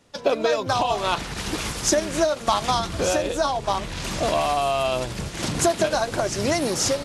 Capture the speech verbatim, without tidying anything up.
都没有空啊，先知很忙啊，先知好忙。哇，这真的很可惜，因为你先。